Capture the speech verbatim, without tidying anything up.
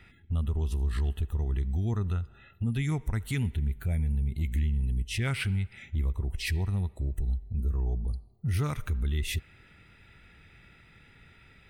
над розово-желтой кровлей города, над ее прокинутыми каменными и глиняными чашами и вокруг черного купола гроба. Жарко блещет